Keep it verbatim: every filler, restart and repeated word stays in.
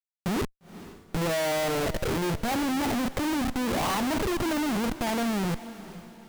وكان النقد يتكلم في عامة كل من فعلا